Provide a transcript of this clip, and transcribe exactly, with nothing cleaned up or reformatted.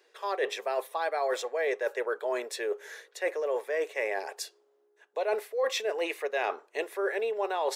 cottage about five hours away that they were going to take a little vacay at. But unfortunately for them, and for anyone else